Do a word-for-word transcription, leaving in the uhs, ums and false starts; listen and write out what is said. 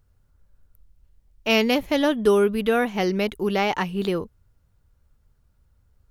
N F এলত দৌৰবিদৰ helmet ওলাই আহিলেও